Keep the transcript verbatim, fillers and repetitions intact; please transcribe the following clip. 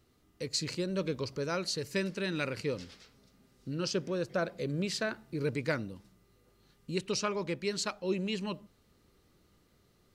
exigiendo que Cospedal se centre en la región. No se puede estar en misa y repicando. Y esto es algo que piensa hoy mismo